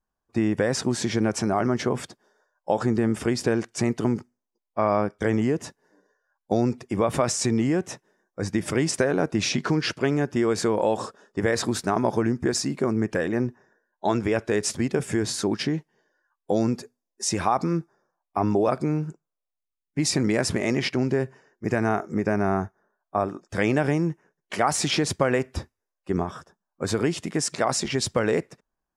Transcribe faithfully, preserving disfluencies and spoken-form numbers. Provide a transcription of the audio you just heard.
die weißrussische Nationalmannschaft auch in dem Freestyle-Zentrum äh, trainiert. Und ich war fasziniert. Also die Freestyler, die Skikunstspringer, die also auch, die Weißrussen haben auch Olympiasieger und Medaillenanwärter jetzt wieder für Sochi. Und sie haben am Morgen ein bisschen mehr als eine Stunde mit einer, mit einer äh, Trainerin klassisches Ballett gemacht. Also richtiges klassisches Ballett.